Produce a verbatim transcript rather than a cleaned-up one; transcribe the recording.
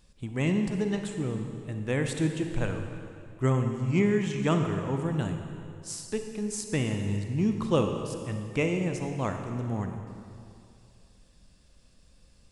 He ran into the next room, and there stood Geppetto, grown years younger overnight, spick and span in his new clothes and gay as a lark in the morning.